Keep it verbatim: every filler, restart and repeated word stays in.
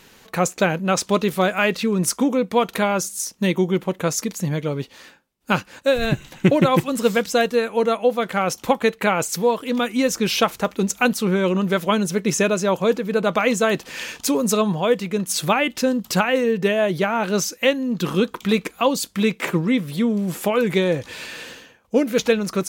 Podcast-Client nach Spotify, iTunes, Google Podcasts. Nee, Google Podcasts gibt's nicht mehr, glaube ich. Ah, äh, oder auf unsere Webseite oder Overcast, Pocketcasts, wo auch immer ihr es geschafft habt, uns anzuhören. Und wir freuen uns wirklich sehr, dass ihr auch heute wieder dabei seid zu unserem heutigen zweiten Teil der Jahresendrückblick, Ausblick, Review-Folge. Und wir stellen uns kurz